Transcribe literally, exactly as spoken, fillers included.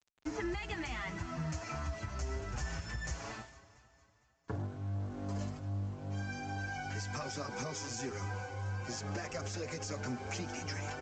To Mega Man. This pulse outpost is zero. His backup circuits are completely drained.